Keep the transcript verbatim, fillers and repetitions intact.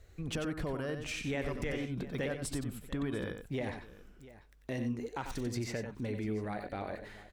Jericho and Edge yeah, they did against they, him doing it. Yeah. yeah. And afterwards he said maybe you were right about it.